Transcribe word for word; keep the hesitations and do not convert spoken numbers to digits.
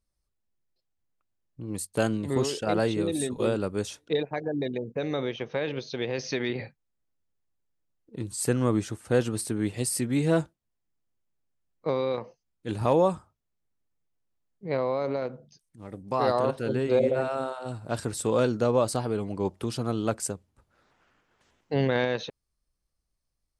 مستني بيقول خش ايه عليا الشيء اللي ال- بالسؤال يا باشا. ايه الحاجة اللي الانسان ما بيشوفهاش بس بيحس بيها؟ انسان ما بيشوفهاش بس بيحس بيها. اه. الهوا. يا ولد. أربعة تلاتة يعرفها ليا. ازاي؟ آخر سؤال ده بقى صاحبي، لو مجاوبتوش أنا اللي أكسب. ماشي.